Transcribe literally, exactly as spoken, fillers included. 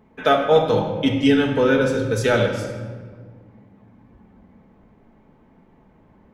Está Otto y tienen poderes especiales.